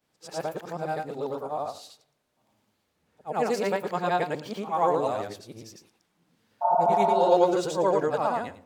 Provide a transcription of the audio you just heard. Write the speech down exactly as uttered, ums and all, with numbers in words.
Come back and deliver us. Now, He's come back and keep our lives easy. People all over this world are dying.